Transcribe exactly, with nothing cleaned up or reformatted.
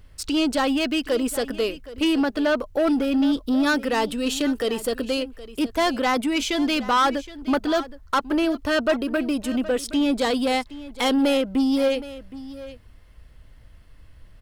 टियें जाइयै बी करी सकदे फ्ही मतलब होंदे नी इ'यां ग्रैजुएशन करी सकदे इत्थै ग्रैजुएशन दे बाद मतलब अपने उत्थै बड्डी बड्डी यूनिवर्सिटियें जाइयै ऐम्म ए बीए